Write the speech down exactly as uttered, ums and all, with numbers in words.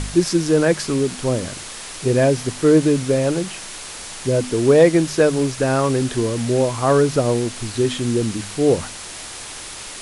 This is an excellent plan. It has the further advantage that the wagon settles down into a more horizontal position than before.